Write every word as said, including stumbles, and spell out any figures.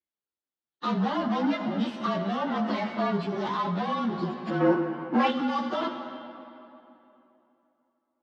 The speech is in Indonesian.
Ada banyak bis, ada mau travel juga ada gitu. Naik motor